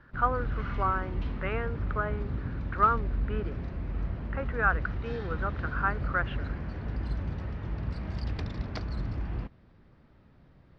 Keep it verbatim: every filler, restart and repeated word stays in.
Colors were flying, bands playing, drums beating. Patriotic steam was up to high pressure.